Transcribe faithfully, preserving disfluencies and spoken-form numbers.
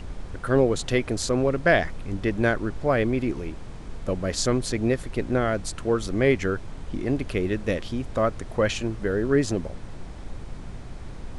The colonel was taken somewhat aback and did not reply immediately, though by some significant nods towards the major he indicated that he thought the question very reasonable.